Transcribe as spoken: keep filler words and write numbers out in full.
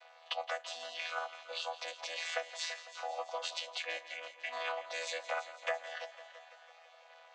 Tentatives ont été faites pour reconstituer une union des États d'Amérique.